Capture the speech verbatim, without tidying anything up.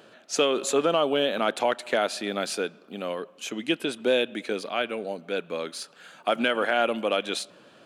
So so then I went and I talked to Cassie and I said, you know, should we get this bed? Because I don't want bed bugs. I've never had them, but I just,